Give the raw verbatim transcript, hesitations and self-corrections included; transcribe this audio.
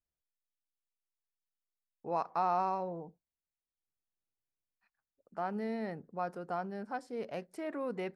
와우. 나는, 맞아. 나는 사실 액체로 내